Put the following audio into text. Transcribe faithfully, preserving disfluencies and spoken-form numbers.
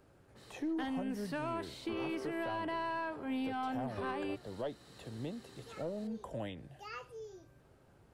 And so she's run out on high. The right to mint its own coin.